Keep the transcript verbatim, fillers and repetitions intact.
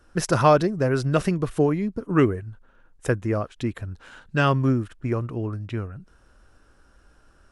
"Mister Harding, there is nothing before you but ruin," said the Archdeacon, now moved beyond all endurance.